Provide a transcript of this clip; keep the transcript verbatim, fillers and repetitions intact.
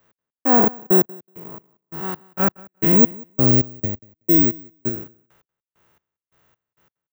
이